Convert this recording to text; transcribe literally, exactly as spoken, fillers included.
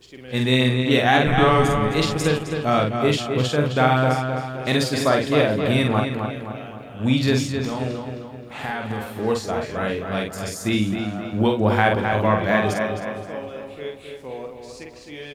And then yeah, Adam grows, and Ishmael, uh, Ishmael dies, and it's just like yeah, again, like we just don't have the foresight, right? Like to see what will happen of our baddest.